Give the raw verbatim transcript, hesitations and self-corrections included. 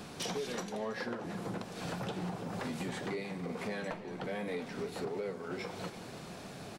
fitting washer. You just gain mechanical advantage with the levers.